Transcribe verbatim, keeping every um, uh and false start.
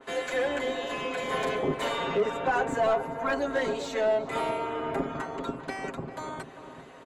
It's part of preservation.